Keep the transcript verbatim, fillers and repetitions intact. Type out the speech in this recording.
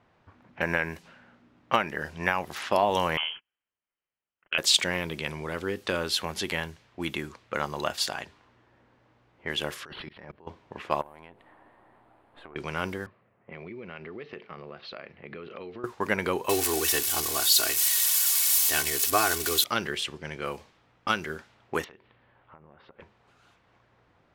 and then under. Now we're following that strand again. Whatever it does, once again, we do, but on the left side. Here's our first example. We're following it. So we went under, and we went under with it on the left side. It goes over. We're going to go over with it on the left side. Down here at the bottom, it goes under, so we're going to go under with it on the left side.